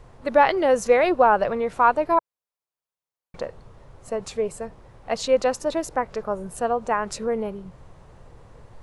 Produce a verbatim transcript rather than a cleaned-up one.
"The Breton knows very well that when your father got it," said Teresa, as she adjusted her spectacles and settled down to her knitting.